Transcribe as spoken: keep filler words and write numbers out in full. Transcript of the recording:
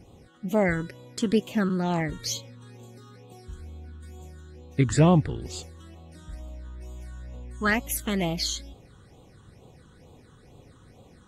Verb, to become large. Examples: wax finish,